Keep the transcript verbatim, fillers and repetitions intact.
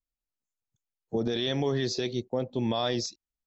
Poderíamos dizer que quanto mais